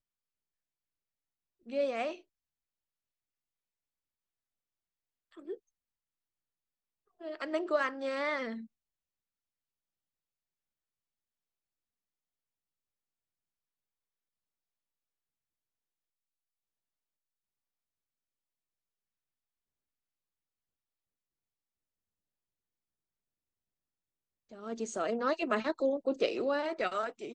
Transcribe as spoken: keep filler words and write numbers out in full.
Ghê vậy. Anh đánh của anh nha. Trời ơi chị sợ em nói cái bài hát của của chị quá, trời ơi chị